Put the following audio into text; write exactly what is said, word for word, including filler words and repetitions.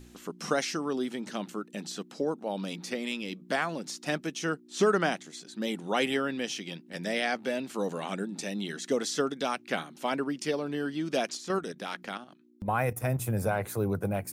for pressure relieving comfort and support while maintaining a balanced temperature. Serta mattresses, made right here in Michigan, and they have been for over one hundred ten years. Go to Serta dot com. Find a retailer near you. That's Serta dot com. My attention is actually with the next